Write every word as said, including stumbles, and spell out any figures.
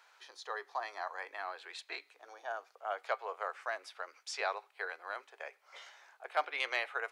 story playing out right now as we speak, and we have a couple of our friends from Seattle here in the room today. A company you may have heard of